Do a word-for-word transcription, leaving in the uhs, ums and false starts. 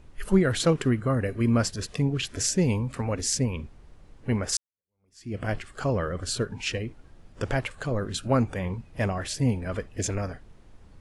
If we are so to regard it, we must distinguish the seeing from what is seen. We must when we see a patch of color of a certain shape, the patch of color is one thing, and our seeing of it is another.